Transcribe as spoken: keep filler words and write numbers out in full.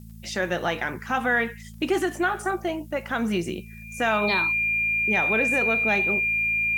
sure that like I'm covered, because it's not something that comes easy. So no. yeah, what does it look like?